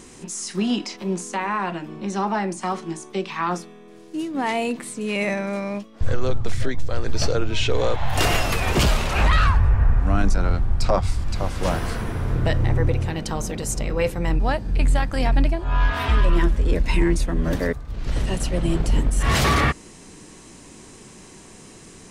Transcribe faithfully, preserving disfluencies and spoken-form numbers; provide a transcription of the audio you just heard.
and sweet and sad, and he's all by himself in this big house. He likes you. And look, the freak finally decided to show up. Ryan's had a tough, tough life. But everybody kind of tells her to stay away from him. What exactly happened again? Finding out that your parents were murdered. That's really intense.